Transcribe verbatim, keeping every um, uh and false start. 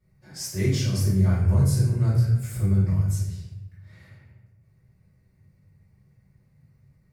Stage aus dem Jahr neunzehnhundertfünfundneunzig.